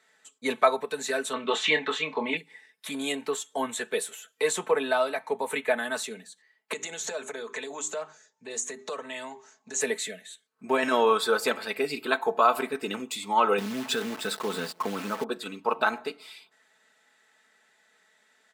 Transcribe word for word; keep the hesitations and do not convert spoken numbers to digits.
y el pago potencial son doscientos cinco mil quinientos once pesos. Eso por el lado de la Copa Africana de Naciones. ¿Qué tiene usted, Alfredo? ¿Qué le gusta de este torneo de selecciones? Bueno, Sebastián, pues hay que decir que la Copa África tiene muchísimo valor en muchas, muchas cosas. Como es una competición importante,